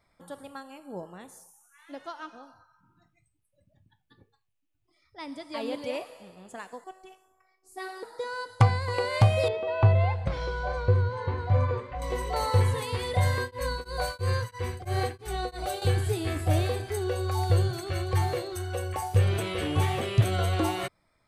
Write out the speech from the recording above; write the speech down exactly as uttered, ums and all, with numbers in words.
Cut lima ribu Mas. Lho kok aku oh. Lanjut ya. Ayo Dek, heeh, selaku kok Dek. Sabtu pagi